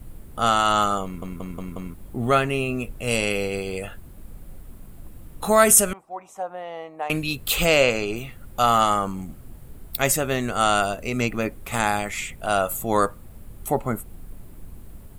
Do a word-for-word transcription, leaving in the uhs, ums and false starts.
um, running a Core i seven forty-seven ninety K, um, i seven, uh, eight megabyte cache, uh, for four point